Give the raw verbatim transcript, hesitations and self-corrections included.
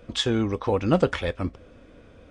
to record another clip and